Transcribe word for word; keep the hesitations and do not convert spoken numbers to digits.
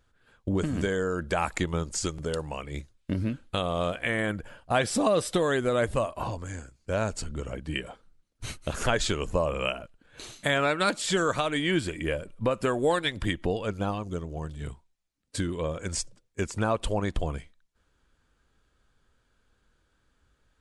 with mm. their documents and their money. Mm-hmm. Uh, and I saw a story that I thought, oh, man, that's a good idea. I should have thought of that. And I'm not sure how to use it yet, but they're warning people, and now I'm going to warn you. To uh, it's, it's now twenty twenty.